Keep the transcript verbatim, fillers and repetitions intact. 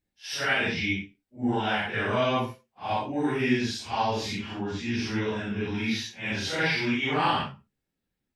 strategy or lack thereof, uh, or his policy towards Israel and the Middle East, and especially Iran.